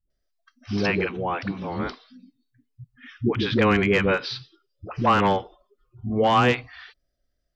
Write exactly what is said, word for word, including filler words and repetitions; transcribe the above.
negative y component, which is going to give us the final y